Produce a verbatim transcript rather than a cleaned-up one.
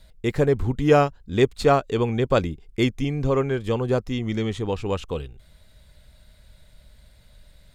এখানে ভুটিয়া, লেপচা এবং নেপালি এই তিন ধরনের জনজাতি মিলেমিশে বসবাস করেন